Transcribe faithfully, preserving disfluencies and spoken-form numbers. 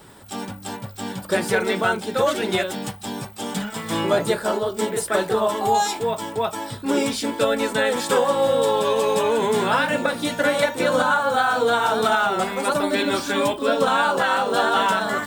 В консервной банке тоже нет. В воде холодной без пальто. О, о, о. Мы ищем, то не знаем что. А рыба хитрая пила, ла-ла-ла. Хвостом вильнувши уплыла, ла-ла-ла.